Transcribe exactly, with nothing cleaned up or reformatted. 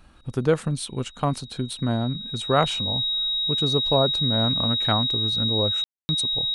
But the difference which constitutes man is rational, which is applied to man on account of his intellectual principle.